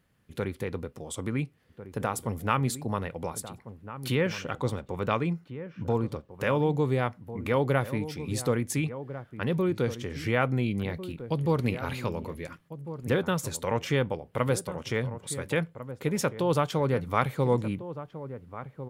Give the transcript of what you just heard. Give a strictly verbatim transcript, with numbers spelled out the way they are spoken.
ktorí v tej dobe pôsobili, teda aspoň v nami skúmanej oblasti. Tiež, ako sme povedali, boli to teológovia, geografi či historici a neboli to ešte žiadni nejakí odborní archeológovia. devätnáste storočie bolo prvé storočie vo svete, kedy sa to začalo diať v archeológii